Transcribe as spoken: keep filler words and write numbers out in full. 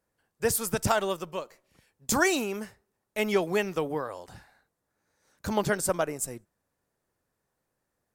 This was the title of the book. Dream and you'll win the world. Come on, turn to somebody and say,